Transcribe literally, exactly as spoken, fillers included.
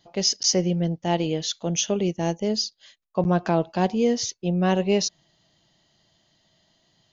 roques sedimentàries consolidades com a calcàries i margues.